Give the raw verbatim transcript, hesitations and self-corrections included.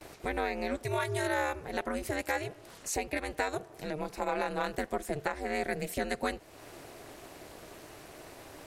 Bueno, en el último año la, en la provincia de Cádiz se ha incrementado, lo hemos estado hablando antes, el porcentaje de rendición de cuentas